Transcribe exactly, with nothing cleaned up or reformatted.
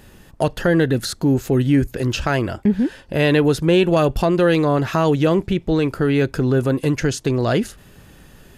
alternative school for youth in China. Mm-hmm. And it was made while pondering on how young people in Korea could live an interesting life.